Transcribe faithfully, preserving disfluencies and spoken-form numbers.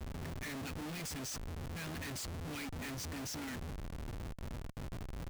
and the voices fell as white as desert.